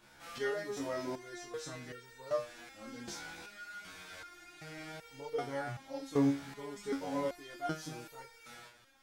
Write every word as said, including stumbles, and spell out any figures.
Gearing was the way motivated for some gears as well. And this model there also goes to all of the events. In fact,